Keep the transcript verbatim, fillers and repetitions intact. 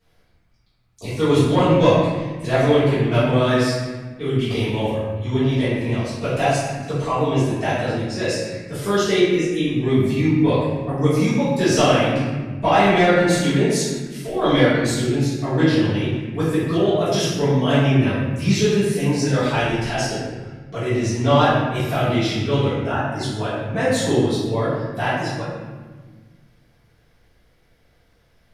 If there was one book that everyone could memorize, it would be game over. You wouldn't need anything else. But that's the problem, is that that doesn't exist. The First Aid is a review book. A review book designed by American students, for American students originally, with the goal of just reminding them, these are the things that are highly tested. But it is not a foundation builder. That is what med school was for. That is what